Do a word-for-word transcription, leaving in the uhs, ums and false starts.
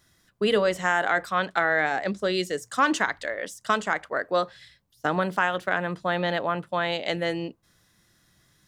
we'd always had our con- our uh, employees as contractors, contract work. Well, someone filed for unemployment at one point, and then